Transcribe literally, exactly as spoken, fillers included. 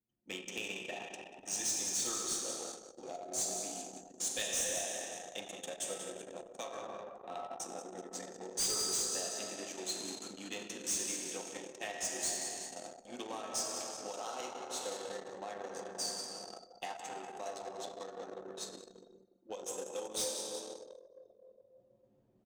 maintain that existing service level would obviously be expense that income tax revenue would help cover. Uh, it's another good example of service that individuals who commute into the city who don't pay taxes uh, utilize. What I started hearing from my residents uh, after Pfizer was acquired by the university was that those